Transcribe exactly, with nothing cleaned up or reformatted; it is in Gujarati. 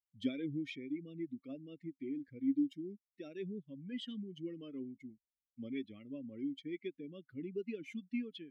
જ્યારે હું શેરીમાંની દુકાનમાંથી તેલ ખરીદું છું ત્યારે હું હંમેશા મૂંઝવણમાં રહું છું. મને જાણવા મળ્યું છે કે તેમાં ઘણી બધી અશુદ્ધિઓ છે.